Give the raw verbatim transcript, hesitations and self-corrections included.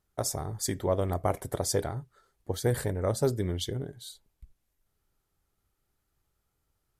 La casa, situado en la parte trasera, posee generosas dimensiones.